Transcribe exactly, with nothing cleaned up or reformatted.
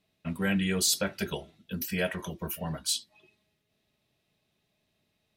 grandiose spectacle in theatrical performance.